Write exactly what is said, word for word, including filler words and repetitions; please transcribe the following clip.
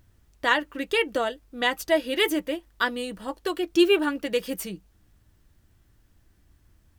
তার ক্রিকেট দল ম্যাচটা হেরে যেতে আমি ওই ভক্তকে টিভি ভাঙতে দেখেছি!